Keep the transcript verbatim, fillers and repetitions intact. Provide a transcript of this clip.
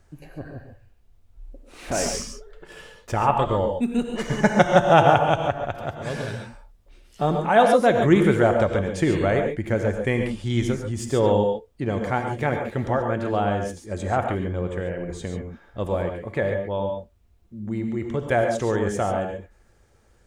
Right. Topical. um, I also thought grief is wrapped up in it too, right? Because I think he's he's still, you know, kind, he kind of compartmentalized, as you have to in the military, I would assume, of like, okay, well, we we put that story aside.